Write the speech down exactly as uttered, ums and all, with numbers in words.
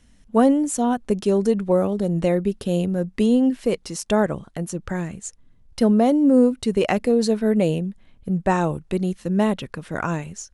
One sought the gilded world, and there became a being fit to startle and surprise, till men moved to the echoes of her name and bowed beneath the magic of her eyes.